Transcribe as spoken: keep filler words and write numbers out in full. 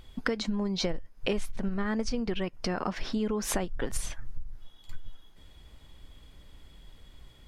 Pankaj Munjal is the Managing Director of Hero Cycles.